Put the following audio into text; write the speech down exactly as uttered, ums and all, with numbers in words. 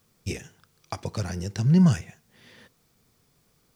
є, а покарання там немає.